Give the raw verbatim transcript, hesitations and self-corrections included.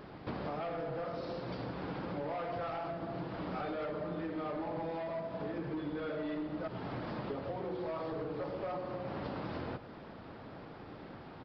فهذا الدرس مراجعة على كل ما مضى بإذن الله. يقول صاحب التحفة: